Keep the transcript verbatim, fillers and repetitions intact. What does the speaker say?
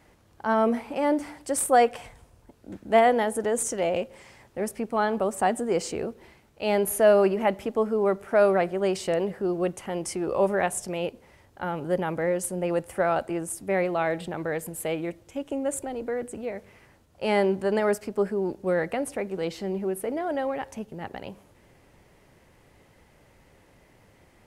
Um, and just like then as it is today, there was people on both sides of the issue. And so you had people who were pro-regulation who would tend to overestimate um, the numbers, and they would throw out these very large numbers and say, you're taking this many birds a year. And then there was people who were against regulation who would say, no, no, we're not taking that many.